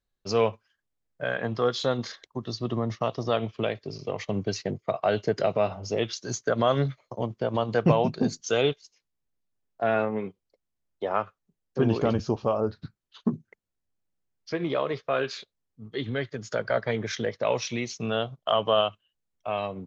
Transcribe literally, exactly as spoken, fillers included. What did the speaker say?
Also äh, in Deutschland, gut, das würde mein Vater sagen, vielleicht ist es auch schon ein bisschen veraltet, aber selbst ist der Mann und der Mann, der baut, ist selbst. Ähm, ja, Bin du, ich gar ich nicht so veraltet. finde ich auch nicht falsch. Ich möchte jetzt da gar kein Geschlecht ausschließen, ne? Aber ähm,